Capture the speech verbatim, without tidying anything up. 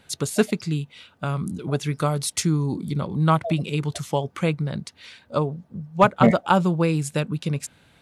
specifically um, with regards to, you know, not being able to fall pregnant. Uh, what are the other ways that we can... Ex-